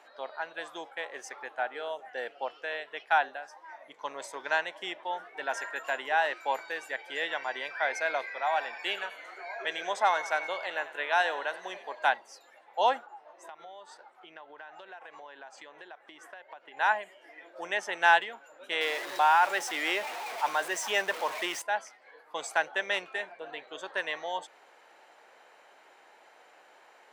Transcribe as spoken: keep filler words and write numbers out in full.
Doctor Andrés Duque, el secretario de Deporte de Caldas, y con nuestro gran equipo de la Secretaría de Deportes de aquí de Villa María en cabeza de la doctora Valentina, venimos avanzando en la entrega de obras muy importantes. Hoy estamos inaugurando la remodelación de la pista de patinaje, un escenario que va a recibir a más de cien deportistas constantemente, donde incluso tenemos